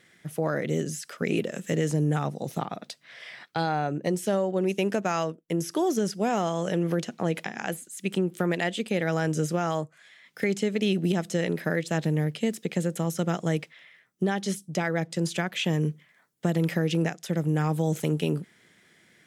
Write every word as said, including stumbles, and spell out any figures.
Therefore, it is creative. It is a novel thought. Um, and so when we think about in schools as well, and we're t- like as speaking from an educator lens as well, creativity, we have to encourage that in our kids because it's also about like not just direct instruction, but encouraging that sort of novel thinking.